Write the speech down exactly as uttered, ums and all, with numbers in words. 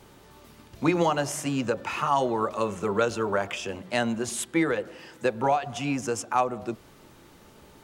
We want to see the power of the resurrection and the Spirit that brought Jesus out of the